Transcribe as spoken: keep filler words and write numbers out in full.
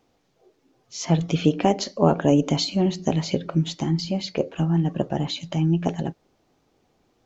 Certificats o acreditacions de les circumstàncies que proven la preparació tècnica de la prova.